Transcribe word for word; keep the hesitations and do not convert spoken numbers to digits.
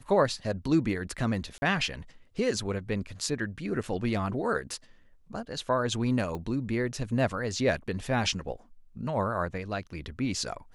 Of course, had Bluebeards come into fashion, his would have been considered beautiful beyond words. But as far as we know, Bluebeards have never as yet been fashionable, nor are they likely to be so.